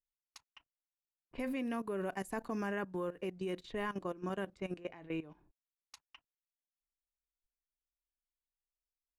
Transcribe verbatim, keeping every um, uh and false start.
Kevin nogoro asako marabor e dier triangle morotenge ariyo.